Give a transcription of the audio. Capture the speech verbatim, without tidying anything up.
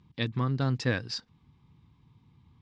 Edmond Dantes.